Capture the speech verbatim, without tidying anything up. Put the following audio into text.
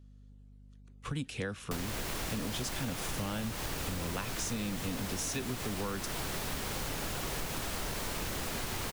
pretty carefree, and it was just kind of fun and relaxing, and, and to sit with the words